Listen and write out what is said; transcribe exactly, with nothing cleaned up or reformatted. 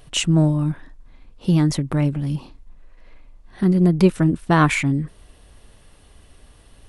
Much more, he answered bravely, and in a different fashion.